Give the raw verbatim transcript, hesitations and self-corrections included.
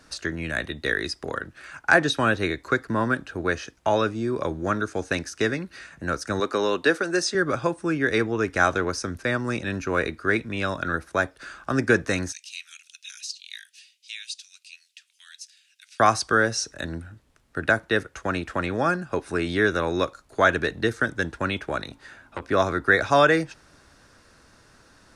Western United Dairies Board. I just want to take a quick moment to wish all of you a wonderful Thanksgiving. I know it's going to look a little different this year, but hopefully you're able to gather with some family and enjoy a great meal and reflect on the good things that came out of the past year. Here's to looking towards a prosperous and productive twenty twenty-one, hopefully a year that'll look quite a bit different than twenty twenty. Hope you all have a great holiday.